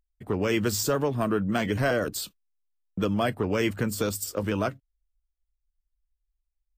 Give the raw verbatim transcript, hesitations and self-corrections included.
Microwave is several hundred megahertz. The microwave consists of electric